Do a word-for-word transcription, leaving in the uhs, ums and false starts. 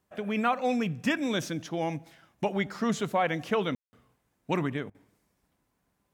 that we not only didn't listen to him, but we crucified and killed him. What do we do?